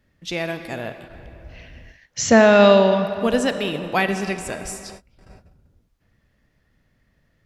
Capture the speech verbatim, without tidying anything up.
Gee, I don't get it. So what does it mean? Why does it exist?